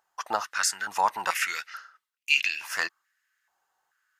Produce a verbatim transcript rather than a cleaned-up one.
nach passenden Worten dafür. Edel fällt